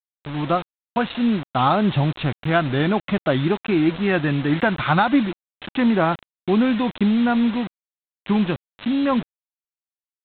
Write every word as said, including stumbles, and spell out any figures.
보다 훨씬 나은 정책, 대안 내놓겠다 이렇게 얘기해야 되는데 일단 단합이 축제입니다. 오늘도 김남국, 조홍천, 김명